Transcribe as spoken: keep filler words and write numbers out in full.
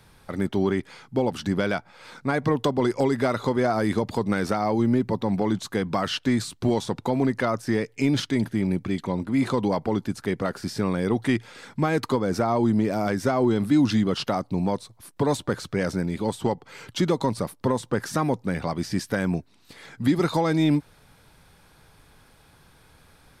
Garnitúry bolo vždy veľa. Najprv to boli oligarchovia a ich obchodné záujmy, potom voličské bašty, spôsob komunikácie, inštinktívny príklon k východu a politickej praxi silnej ruky, majetkové záujmy a aj záujem využívať štátnu moc v prospech spriaznených osôb, či dokonca v prospech samotnej hlavy systému. Vyvrcholením